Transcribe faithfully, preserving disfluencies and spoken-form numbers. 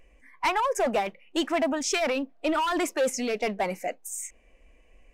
and also get equitable sharing in all the space related benefits.